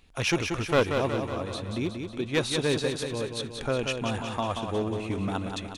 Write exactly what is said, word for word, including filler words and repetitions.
I should have preferred it otherwise, indeed, but yesterday's exploits have purged my heart of all humanity.